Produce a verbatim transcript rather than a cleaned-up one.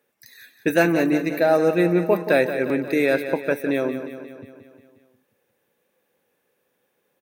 Bydd angen iddi gael yr un wybodaeth er mwyn deall popeth yn iawn.